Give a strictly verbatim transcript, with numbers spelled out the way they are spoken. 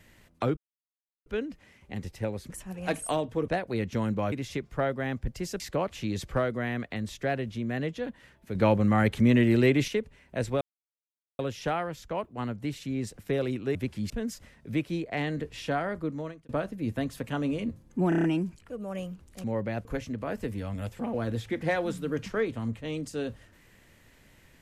opened. And to tell us, I'll put it that we are joined by Leadership Program participant Scott. She is Program and Strategy Manager for Goulburn Murray Community Leadership, as well as Shara Scott, one of this year's Fairly Vicky participants. Vicky and Shara, good morning to both of you. Thanks for coming in. Morning. Good morning. Thank More about the question to both of you. I'm going to throw away the script. How was the retreat? I'm keen to